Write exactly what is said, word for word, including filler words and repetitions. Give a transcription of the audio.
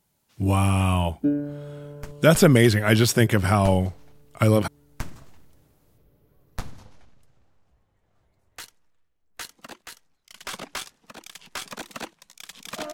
Wow. That's amazing. I just think of how I love